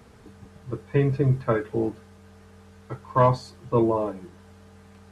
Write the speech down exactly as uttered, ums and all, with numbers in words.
The painting titled "Across the Line".